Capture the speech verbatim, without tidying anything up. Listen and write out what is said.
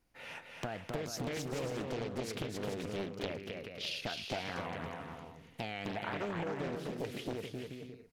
But this, this really did, this kid really did get, get shut down. And I don't know if, if, if, if